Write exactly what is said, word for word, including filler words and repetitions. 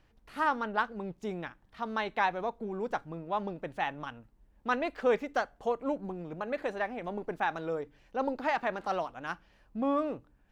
ถ้ามันรักมึงจริงอ่ะทำไมกลายเป็นว่ากูรู้จักมึงว่ามึงเป็นแฟนมันมันไม่เคยที่จะโพสต์รูปมึงหรือมันไม่เคยแสดงให้เห็นว่ามึงเป็นแฟนมันเลยแล้วมึงก็ให้อภัยมันตลอดอ่ะนะมึง